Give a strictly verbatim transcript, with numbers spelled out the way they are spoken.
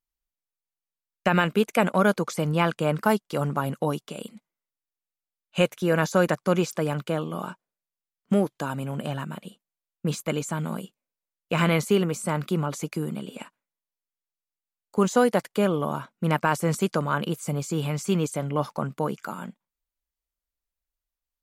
Tämän pitkän odotuksen jälkeen kaikki on vain oikein. Hetki, jona soita todistajan kelloa, muuttaa minun elämäni, Misteli sanoi, ja hänen silmissään kimalsi kyyneliä. Kun soitat kelloa, minä pääsen sitomaan itseni siihen sinisen lohkon poikaan.